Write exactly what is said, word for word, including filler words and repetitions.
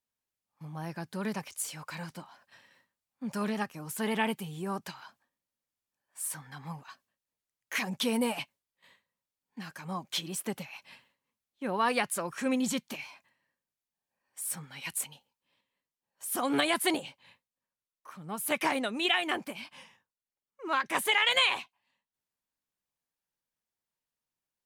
お前がどれだけ強かろうと、どれだけ恐れられていようと、そんなもんは関係ねえ。仲間を切り捨てて弱いやつを踏みにじって、そんなやつにそんなやつにこの世界の未来なんて任せられねえ。